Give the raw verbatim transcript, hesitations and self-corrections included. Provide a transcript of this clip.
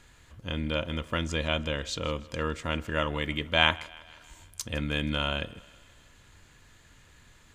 and uh, and the friends they had there. So they were trying to figure out a way to get back, and then uh,